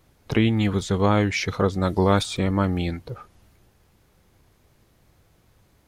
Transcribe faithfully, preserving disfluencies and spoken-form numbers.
Три не вызывающих разногласия моментов.